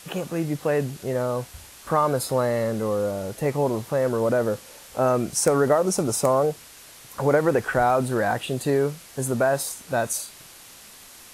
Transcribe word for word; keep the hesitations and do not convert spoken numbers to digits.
I can't believe you played, you know, Promised Land or uh, Take Hold of the Flame or whatever. Um, so regardless of the song, whatever the crowd's reaction to is the best, that's